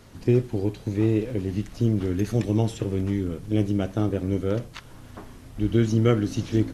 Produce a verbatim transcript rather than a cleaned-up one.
Pour retrouver les victimes de l'effondrement survenu lundi matin vers neuf heures de deux immeubles situés